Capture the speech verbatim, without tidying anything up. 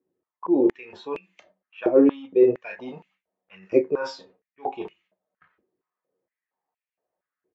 Khoo Teng Soon, Sha'ari bin Tadin, and Agnes Joaquim.